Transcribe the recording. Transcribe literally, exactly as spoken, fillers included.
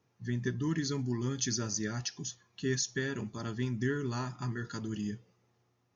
Vendedores ambulantes asiáticos que esperam para vender lá a mercadoria.